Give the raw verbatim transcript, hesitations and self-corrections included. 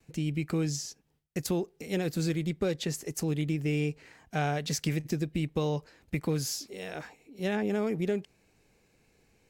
because it's all, you know, it was already purchased. It's already there. Uh, just give it to the people because, yeah, yeah, you know, we don't.